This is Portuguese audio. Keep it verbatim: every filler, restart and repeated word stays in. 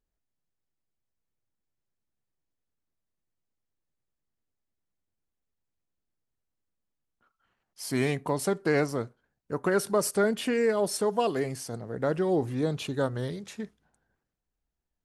Sim, com certeza. Eu conheço bastante Alceu Valença. Na verdade, eu ouvi antigamente.